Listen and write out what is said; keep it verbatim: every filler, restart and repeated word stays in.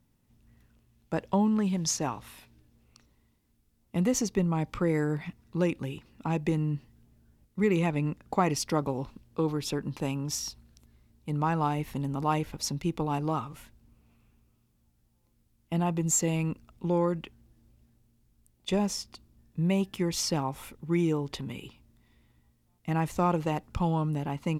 but only himself. And this has been my prayer lately. I've been really having quite a struggle over certain things in my life and in the life of some people I love. And I've been saying, Lord, just make yourself real to me. And I've thought of that poem that I think